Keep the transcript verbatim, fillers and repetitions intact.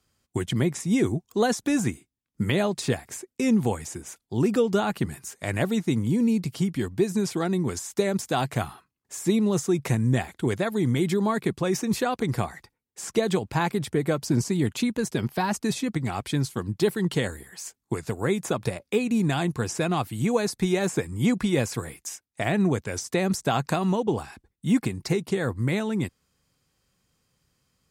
which makes you less busy. Mail checks, invoices, legal documents, and everything you need to keep your business running with Stamps dot com. Seamlessly connect with every major marketplace and shopping cart. Schedule package pickups and see your cheapest and fastest shipping options from different carriers, with rates up to eighty-nine percent off U S P S and U P S rates. And with the Stamps dot com mobile app, you can take care of mailing and